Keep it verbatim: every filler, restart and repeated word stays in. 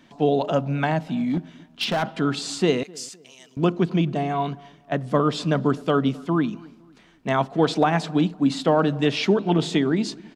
Gospel of Matthew, chapter six, and look with me down at verse number thirty-three. Now, of course, last week we started this short little series